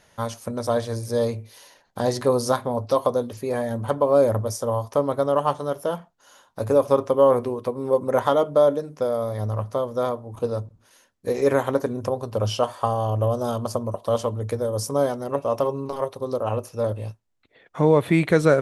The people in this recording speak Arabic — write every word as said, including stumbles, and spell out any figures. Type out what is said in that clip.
هشوف الناس عايشة ازاي، عايش جو الزحمة والطاقة ده اللي فيها. يعني بحب أغير، بس لو هختار مكان أروح عشان أرتاح أكيد أختار الطبيعة والهدوء. طب من الرحلات بقى اللي أنت يعني رحتها في دهب وكده، إيه الرحلات اللي أنت ممكن ترشحها لو أنا مثلا ما رحتهاش قبل كده؟ بس أنا يعني رحت، أعتقد إن أنا رحت كل الرحلات في دهب يعني. هو في كذا